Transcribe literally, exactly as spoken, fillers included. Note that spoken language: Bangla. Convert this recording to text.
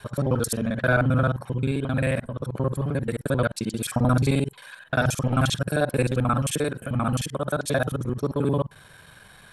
কথা বলছেন, এটা আমরা খুবই মানে প্রথমে দেখতে পাচ্ছি যে সমাজে সমাজ সাথে মানুষের মানসিকতার যে এত দ্রুত